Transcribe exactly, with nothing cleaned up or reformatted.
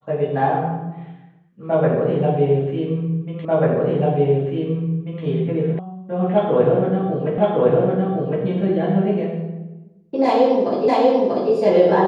tại Việt Nam, mà vẫn có thể làm việc thì mình mà vẫn có thể làm việc thì mình nghĩ cái việc nó rắc rối hơn, nó cũng mất rắc rối hơn, nó cũng mất nhiều thời gian hơn đấy kìa. Khi nãy em cũng có chia sẻ với bạn